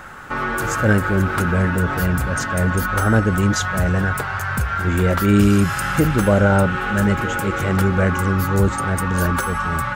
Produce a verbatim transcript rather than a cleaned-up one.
इस तरह के उनके बेड होते हैं, इनका स्टाइल जो पुराना कदीम स्टाइल है ना, तो ये अभी फिर दोबारा मैंने कुछ देखे हैं न्यू बेडरूम, वो इस तरह के डिज़ाइन होते हैं।